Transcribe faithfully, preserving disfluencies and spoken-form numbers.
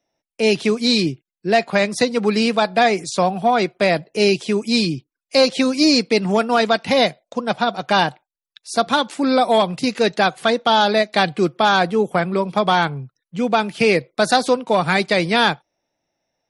เอ คิว อี และแขวงเซญบุรีวัดได้สองร้อยแปด เอ คิว อี เอ คิว อี เป็นหัวหน่วยวัดแท้คุณภาพอากาศสภาพฝุ่นละอองที่เกิดจากไฟป่าและการจูดป่าอยู่แขวงหลวงพระบางอยู่บางเขตประชาชนก็หายใจยาก